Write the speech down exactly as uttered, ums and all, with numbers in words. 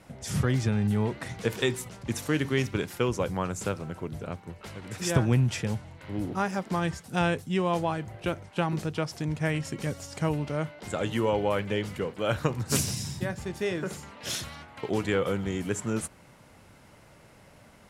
It's freezing in York. If it's it's three degrees, but it feels like minus seven according to Apple. It's yeah. the wind chill. Ooh. I have my uh, U R Y ju- jumper just in case it gets colder. Is that a U R Y name drop there? Yes, it is. For audio only listeners.